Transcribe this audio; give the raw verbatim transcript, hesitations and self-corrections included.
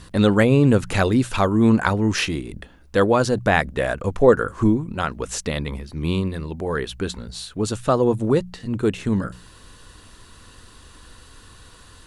In the reign of Caliph Harun al-Rashid, there was at Baghdad a porter who, notwithstanding his mean and laborious business, was a fellow of wit and good humor.